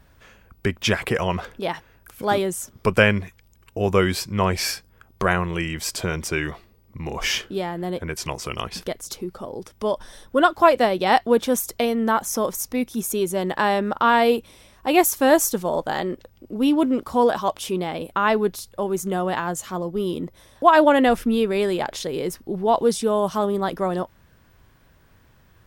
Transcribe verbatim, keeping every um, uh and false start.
big jacket on. Yeah, layers. But then all those nice brown leaves turn to mush. Yeah, and then it and it's not so nice. Gets too cold. But we're not quite there yet. We're just in that sort of spooky season. Um, I, I guess first of all, then we wouldn't call it Hoptune. I would always know it as Halloween. What I want to know from you, really, actually, is what was your Halloween like growing up?